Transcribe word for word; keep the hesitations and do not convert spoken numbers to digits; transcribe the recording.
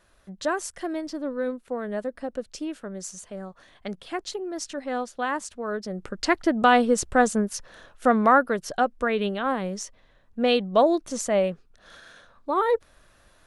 just come into the room for another cup of tea for Missus Hale, and catching Mister Hale's last words and protected by his presence from Margaret's upbraiding eyes, made bold to say, "Why,